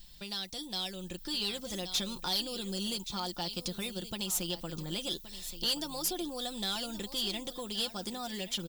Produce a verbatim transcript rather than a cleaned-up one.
தமிழ்நாட்டில் நாளொன்றுக்கு எழுபது லட்சம் ஐநூறு மில்லி பால் பாக்கெட்டுகள் விற்பனை செய்யப்படும் நிலையில் இந்த மோசடி மூலம் நாளொன்றுக்கு இரண்டு கோடியே பதினாறு லட்சம்